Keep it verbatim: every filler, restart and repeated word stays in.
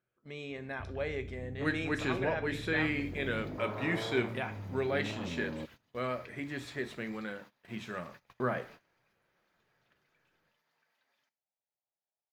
me in that way again. It which means which is what we see in a abusive yeah. relationships. Well, he just hits me when uh, he's drunk. Right.